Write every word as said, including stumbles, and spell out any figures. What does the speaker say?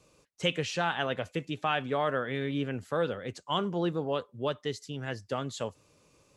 take a shot at like a fifty-five yarder or even further. It's unbelievable what, what this team has done so far.